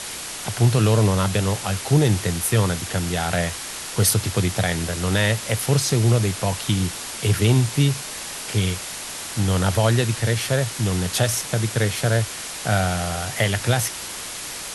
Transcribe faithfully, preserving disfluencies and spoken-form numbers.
appunto loro non abbiano alcuna intenzione di cambiare questo tipo di trend. Non è, è forse uno dei pochi eventi che non ha voglia di crescere, non necessita di crescere, uh, è la classica